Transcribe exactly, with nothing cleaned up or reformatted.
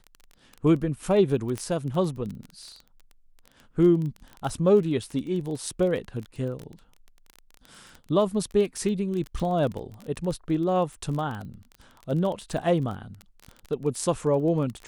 who had been favoured with seven husbands, whom Asmodeus the evil spirit had killed. Love must be exceedingly pliable. It must be love to man, and not to a man, that would suffer a woman to